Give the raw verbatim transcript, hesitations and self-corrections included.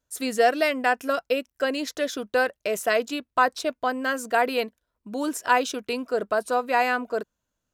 स्वित्झर्लंडांतलो एक कनिश्ट shooter SIG पांचशे पन्नास गाडयेन बुल्सआय शूटिंग करपाचो व्यायाम करता.